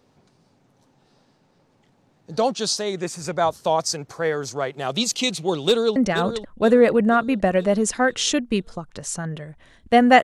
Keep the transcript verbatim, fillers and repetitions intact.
And don't just say this is about thoughts and prayers right now. These kids were literally... In doubt literally, whether it would not be better that his heart should be plucked asunder, than that